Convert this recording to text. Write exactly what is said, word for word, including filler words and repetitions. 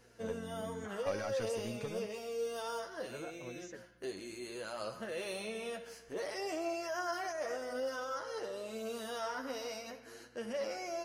حوالي عشر سنين كده. لا لا هو لسه